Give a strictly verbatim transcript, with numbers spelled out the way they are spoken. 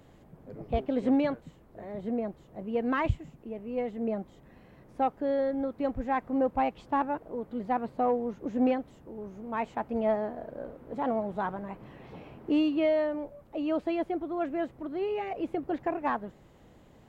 Que é aqueles gementos, uh, gementos. Havia machos e havia gementos. Só que no tempo já que o meu pai aqui estava, utilizava só os, os gementos, os machos já tinha, já não usava, não é? E, uh, e eu saía sempre duas vezes por dia e sempre com eles carregados.